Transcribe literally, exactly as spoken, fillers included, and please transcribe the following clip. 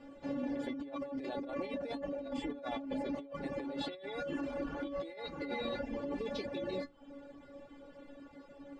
efectivamente la tramiten, la ayuda efectivamente le llegue y que eh, muchos también